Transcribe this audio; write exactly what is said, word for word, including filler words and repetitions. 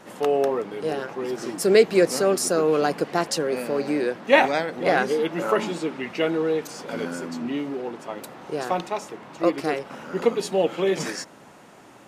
before and they're yeah. crazy. So maybe it's also like a battery yeah. for you. Yeah, well, yeah. It, it refreshes, it regenerates, and um, it's it's new all the time. Yeah. It's fantastic. It's really okay. good. We come to small places.